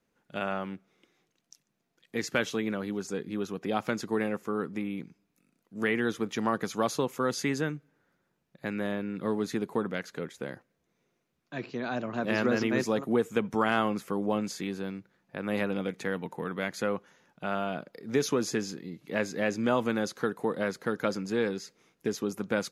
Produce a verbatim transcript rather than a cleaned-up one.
Um, especially, you know, he was the he was with the offensive coordinator for the Raiders with Jamarcus Russell for a season, and then or was he the quarterbacks coach there? I can't. I don't have his resume. And then he was like with the Browns for one season, and they had another terrible quarterback. So uh, this was his as as Melvin as Kirk as Kirk Cousins is. This was the best